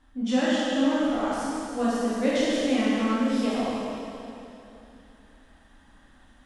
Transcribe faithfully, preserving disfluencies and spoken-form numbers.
Judge Norcross was the richest man on the hill.